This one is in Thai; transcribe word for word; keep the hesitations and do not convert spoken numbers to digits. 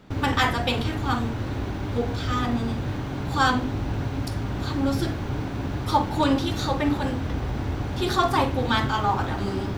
มันอาจจะเป็นแค่ความผูกพันความความรู้สึกขอบคุณที่เขาเป็นคนที่เข้าใจปูมาตลอดอะมึง